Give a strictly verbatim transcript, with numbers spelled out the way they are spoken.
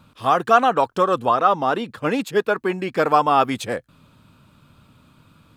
હાડકાના ડોકટરો દ્વારા મારી ઘણી છેતરપિંડી કરવામાં આવી છે.